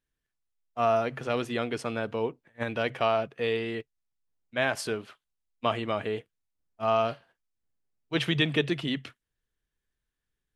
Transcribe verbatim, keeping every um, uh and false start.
uh, because I was the youngest on that boat, and I caught a massive mahi mahi, uh, which we didn't get to keep.